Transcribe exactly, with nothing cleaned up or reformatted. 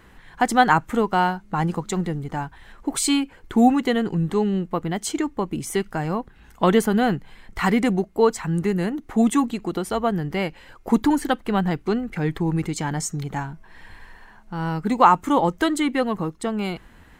하지만 앞으로가 많이 걱정됩니다. 혹시 도움이 되는 운동법이나 치료법이 있을까요? 어려서는 다리를 묶고 잠드는 보조기구도 써봤는데 고통스럽기만 할 뿐 별 도움이 되지 않았습니다. 아, 그리고 앞으로 어떤 질병을 걱정해